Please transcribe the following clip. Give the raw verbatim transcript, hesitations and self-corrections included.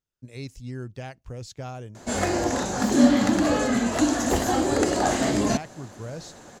eighth year of Dak Prescott and Dak regressed.